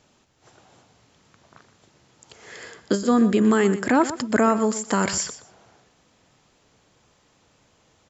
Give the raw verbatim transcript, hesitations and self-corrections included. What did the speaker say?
зомби майнкрафт бравл старс